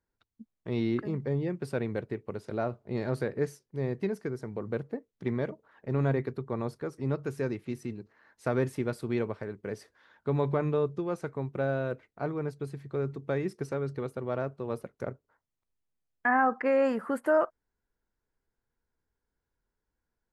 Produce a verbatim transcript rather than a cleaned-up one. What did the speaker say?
Y, Ok. y- y empezar a invertir por ese lado. Y, o sea, es, eh, tienes que desenvolverte primero en un área que tú conozcas y no te sea difícil saber si va a subir o bajar el precio. Como cuando tú vas a comprar algo en específico de tu país que sabes que va a estar barato o va a estar caro. Ah, ok, justo